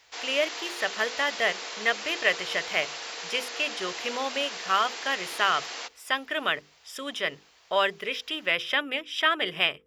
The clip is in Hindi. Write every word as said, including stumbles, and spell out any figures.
क्लियर की सफलता दर नब्बे प्रतिशत है, जिसके जोखिमों में घाव का रिसाव, संक्रमण, सूजन और दृष्टिवैषम्य शामिल हैं।